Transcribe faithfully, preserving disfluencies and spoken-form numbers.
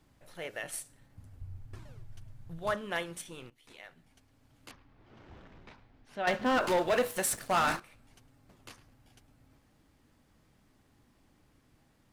play this. one nineteen p m So I thought, well, what if this clock